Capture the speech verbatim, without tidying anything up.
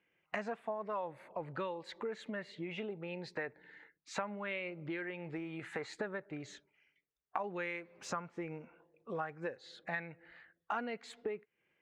As a father of, of girls, Christmas usually means that somewhere during the festivities, I'll wear something like this. And unexpected